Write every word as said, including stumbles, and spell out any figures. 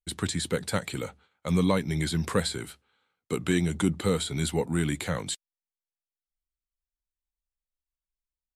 is pretty spectacular, and the lightning is impressive, but being a good person is what really counts.